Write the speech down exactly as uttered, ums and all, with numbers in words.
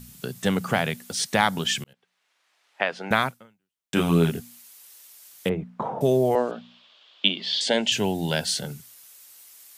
the Democratic establishment has not understood a core, essential lesson